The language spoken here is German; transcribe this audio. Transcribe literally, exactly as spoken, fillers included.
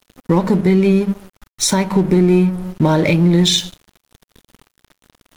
Rockabilly, Psychobilly, mal Englisch.